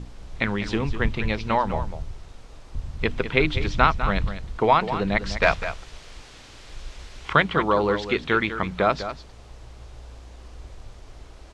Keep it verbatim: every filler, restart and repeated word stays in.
and resume printing as normal. If the page does not print, go on to the next step. Printer rollers get dirty from dust,